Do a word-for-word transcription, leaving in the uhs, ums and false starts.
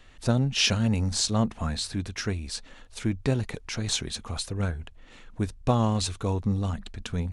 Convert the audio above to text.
sun shining slantwise through the trees, through delicate traceries across the road, with bars of golden light between.